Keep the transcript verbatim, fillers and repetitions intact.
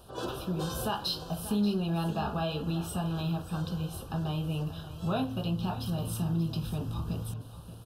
through such a seemingly roundabout way, we suddenly have come to this amazing work that encapsulates so many different pockets.